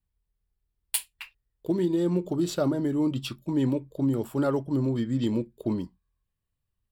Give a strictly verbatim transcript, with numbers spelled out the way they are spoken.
kumi n'emu kubisaamu emirundi kikumi mu kkumi ofuna lukumi mu bibiri mu kkumi.